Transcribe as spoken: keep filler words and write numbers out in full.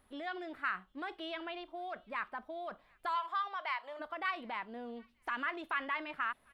เรื่องนึงค่ะเมื่อกี้ยังไม่ได้พูดอยากจะพูดจองห้องมาแบบนึงแล้วก็ได้อีกแบบนึงสามารถรีฟันได้ไหมคะ